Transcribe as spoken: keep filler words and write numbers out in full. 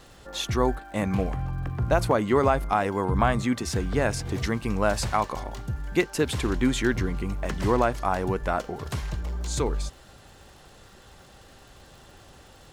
stroke, and more. That's why Your Life Iowa reminds you to say yes to drinking less alcohol. Get tips to reduce your drinking at your life iowa dot org. Source.